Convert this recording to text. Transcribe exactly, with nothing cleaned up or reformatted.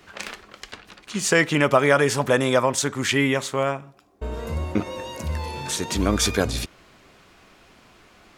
Qui c'est qui n'a pas regardé son planning avant de se coucher hier soir? C'est une langue super difficile.